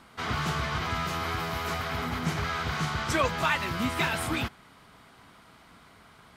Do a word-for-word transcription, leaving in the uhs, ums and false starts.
Joe Biden, he's got a sweet